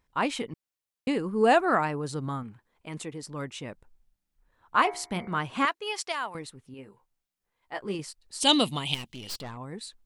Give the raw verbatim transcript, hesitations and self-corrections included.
"I shouldn't do whoever I was among," answered his lordship. "I've spent my happiest hours with you. At least, some of my happiest hours."